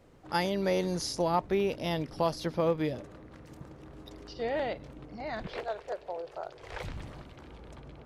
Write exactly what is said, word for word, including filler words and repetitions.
Iron Maiden, Sloppy, and Claustrophobia. Shit. Hey, I actually got a pit bull with that.